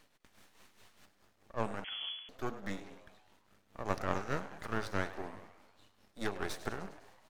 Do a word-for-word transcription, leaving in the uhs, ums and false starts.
Al matí, tot vi. A la tarda, res d'aigua. I al vespre?